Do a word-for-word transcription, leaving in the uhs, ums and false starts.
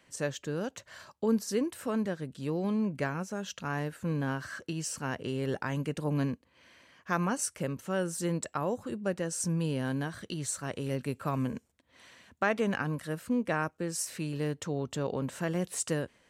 zerstört und sind von der Region Gazastreifen nach Israel eingedrungen. Hamas-Kämpfer sind auch über das Meer nach Israel gekommen. Bei den Angriffen gab es viele Tote und Verletzte.